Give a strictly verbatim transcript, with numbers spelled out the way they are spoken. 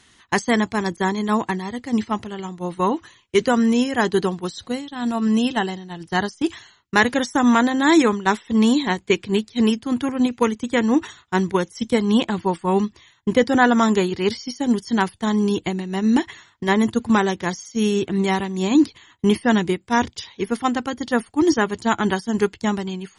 Asaina mpanajany ianao anaraka ny fampalalam-baovao eto amin'ny Radio Don Bosco rahanao amin'ny lalaina an'Aljara sy marika samy manana eo amin'ny lafiny teknika ny tontolon'ny politika no anomboantsika ny vaovao. Ny teto Analamanga irery sisa no tsy navitan'ny M M M na ny antoko malagasy miara-miainga ny fiona be paritra. Efa fantapatatra avokoa ny zavatra andrasandreo mpikambana eny